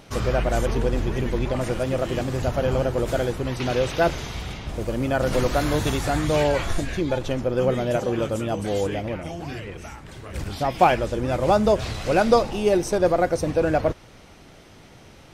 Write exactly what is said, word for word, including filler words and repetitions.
Se queda para ver si puede infligir un poquito más de daño rápidamente. Zafari logra colocar el stun encima de Oscar. Lo termina recolocando utilizando Timberchain, pero de igual manera Ruby lo termina volando. Bueno, Zafari lo termina robando, volando, y el C de Barracas entero en la parte